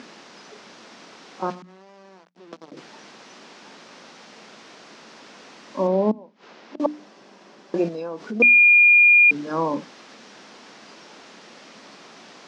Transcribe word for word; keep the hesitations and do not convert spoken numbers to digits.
어. 겠네요. 그거 ...군요.